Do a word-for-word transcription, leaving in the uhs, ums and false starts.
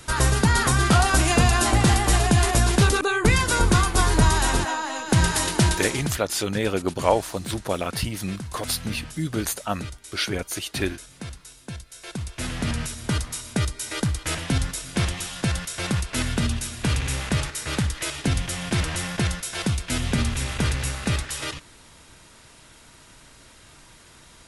Der inflationäre Gebrauch von Superlativen kotzt mich übelst an, beschwert sich Till.